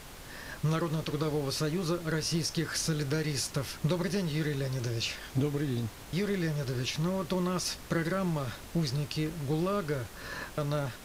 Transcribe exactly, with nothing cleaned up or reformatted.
Народно-трудового союза российских солидаристов. Добрый день, Юрий Леонидович. Добрый день. Юрий Леонидович, ну вот у нас программа «Узники ГУЛАГа», она